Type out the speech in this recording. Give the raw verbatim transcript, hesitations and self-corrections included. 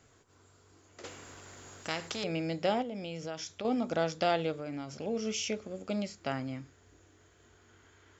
какими медалями и за что награждали военнослужащих в афганистане